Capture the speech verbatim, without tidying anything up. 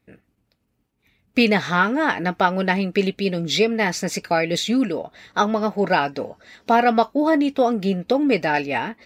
Pinahanga ng pangunahing Pilipinong gymnast na si Carlos Yulo ang mga hurado para makuha nito ang gintong medalya